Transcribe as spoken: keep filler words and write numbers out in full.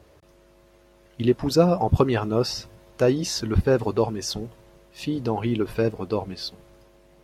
Il épousa en premières noces Thaïs Lefèvre d'Ormesson, fille d'Henri Lefèvre d'Ormesson.